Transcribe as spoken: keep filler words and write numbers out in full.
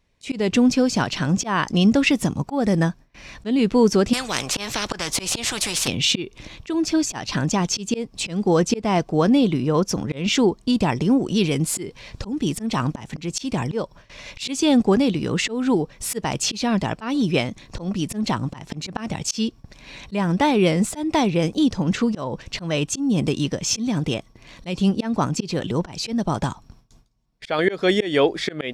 去的中秋小长假，您都是怎么过的呢？文旅部昨天晚间发布的最新数据显示，中秋小长假期间，全国接待国内旅游总人数 一点零五亿人次，同比增长 百分之七点六， 实现国内旅游收入 四百七十二点八亿元，同比增长 百分之八点七。 两代人、三代人一同出游，成为今年的一个新亮点。来听央广记者刘百轩的报道。赏月和夜游是每